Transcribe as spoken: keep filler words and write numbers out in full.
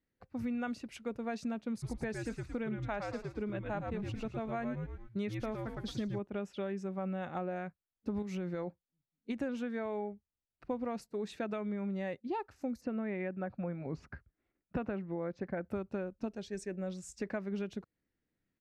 powinnam się przygotować, na czym skupiać się, w którym czasie, w którym etapie przygotowań, niż to faktycznie było teraz realizowane, ale to był żywioł. I ten żywioł po prostu uświadomił mnie, jak funkcjonuje jednak mój mózg. To też było ciekawe, to, to, to też jest jedna z ciekawych rzeczy,